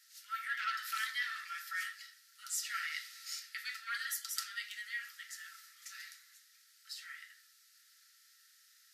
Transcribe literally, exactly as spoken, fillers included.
Well, you're about to find out, my friend. Let's try it. If we pour this, will some of it get in there? I don't think so. Okay. Let's try it.